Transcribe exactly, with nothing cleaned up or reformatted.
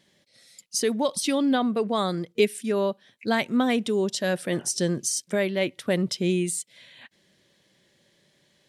So what's your number one if you're like my daughter, for instance, very late twenties?